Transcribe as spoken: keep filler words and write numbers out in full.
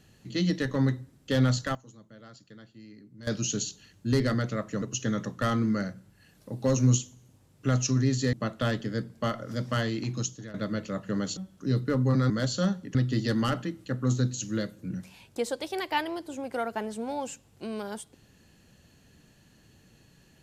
Και γιατί ακόμα και ένα σκάφος να περάσει και να έχει μέδουσες λίγα μέτρα πιο όπως και να το κάνουμε, ο κόσμος πλατσουρίζει, πατάει και δεν, δεν πάει είκοσι με τριάντα μέτρα πιο μέσα. Οι οποίοι μπορεί να είναι μέσα, είναι και γεμάτοι και απλώς δεν τις βλέπουν. Και σε ό,τι έχει να κάνει με τους μικροοργανισμούς,